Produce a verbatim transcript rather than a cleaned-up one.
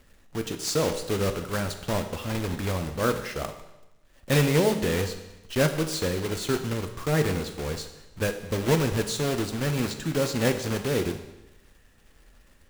which itself stood up a grass plot behind and beyond the barber shop. And in the old days, Jeff would say with a certain note of pride in his voice that the woman had sold as many as two dozen eggs in a day to...